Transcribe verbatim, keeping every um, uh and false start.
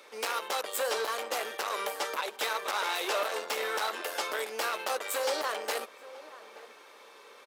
a bottle and then come. I can buy all the rum. Bring a bottle and then